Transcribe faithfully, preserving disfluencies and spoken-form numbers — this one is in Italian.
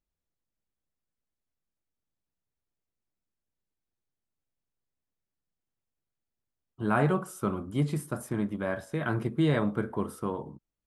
L'Irox sono dieci stazioni diverse, anche qui è un percorso